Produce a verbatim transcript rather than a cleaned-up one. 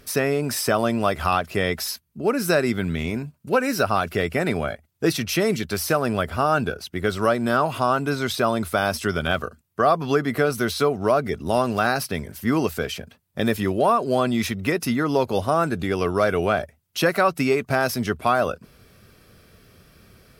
Saying selling like hotcakes, what does that even mean? What is a hotcake anyway? They should change it to selling like Hondas, because right now Hondas are selling faster than ever. Probably because they're so rugged, long-lasting, and fuel-efficient. And if you want one, you should get to your local Honda dealer right away. Check out the eight passenger Pilot.